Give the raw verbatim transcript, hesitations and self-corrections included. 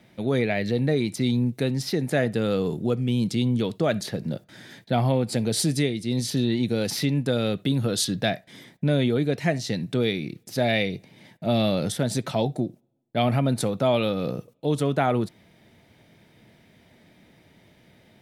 未来人类已经跟现在的文明已经有断层了，然后整个世界已经是一个新的冰河时代。那有一个探险队在呃算是考古，然后他们走到了欧洲大陆。